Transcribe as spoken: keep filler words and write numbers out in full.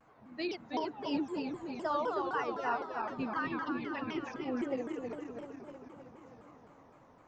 Before is also by the divine schools.